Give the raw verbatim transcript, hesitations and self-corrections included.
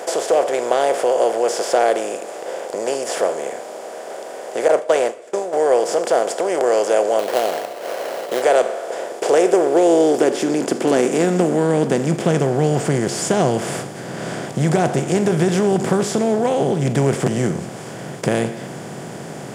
also still have to be mindful of what society needs from you. You got to play in two worlds, sometimes three worlds at one time. You got to play the role that you need to play in the world, then you play the role for yourself. You got the individual personal role, you do it for you, okay?